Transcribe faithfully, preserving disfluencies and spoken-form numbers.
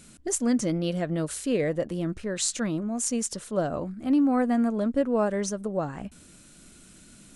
Miss Linton need have no fear that the impure stream will cease to flow, any more than the limpid waters of the Wye.